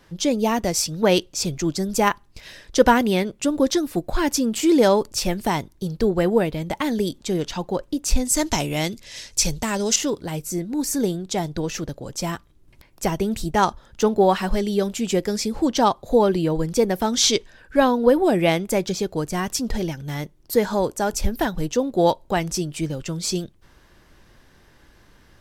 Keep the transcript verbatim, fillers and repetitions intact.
镇压的行为显著增加。这八年，中国政府跨境拘留、遣返、引渡维吾尔人的案例就有超过一千三百人，且大多数来自穆斯林占多数的国家。贾丁提到，中国还会利用拒绝更新护照或旅游文件的方式，让维吾尔人在这些国家进退两难，最后遭遣返回中国，关进拘留中心。